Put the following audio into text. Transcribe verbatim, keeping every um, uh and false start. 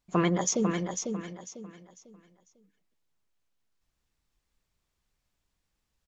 rekomendasi, rekomendasi, rekomendasi, rekomendasi, rekomendasi.